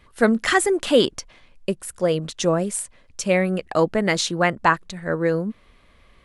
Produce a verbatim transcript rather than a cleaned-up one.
"From Cousin Kate!" exclaimed Joyce, tearing it open as she went back to her room.